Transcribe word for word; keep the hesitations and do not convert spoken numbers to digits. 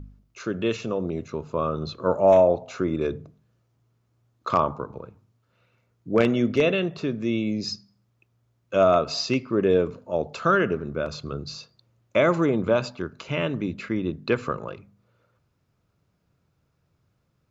traditional mutual funds are all treated comparably. When you get into these uh, secretive alternative investments, every investor can be treated differently.